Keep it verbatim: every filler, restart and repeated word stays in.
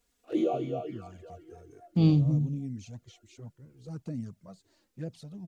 Ay ay ay ay ay. Bunu yemiş, yakışmış yok. Zaten yapmaz. Yapsa da